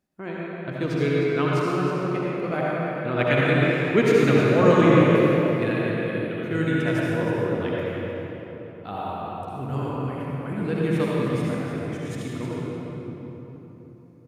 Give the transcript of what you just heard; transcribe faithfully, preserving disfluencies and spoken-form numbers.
Alright, that feels good. Now it's fine. Okay, go back. You know, that kind of thing. Which, in a morally, in a, in a purity test world, like, uh, oh no, like, why are you letting yourself do this kind of thing? You should just keep going.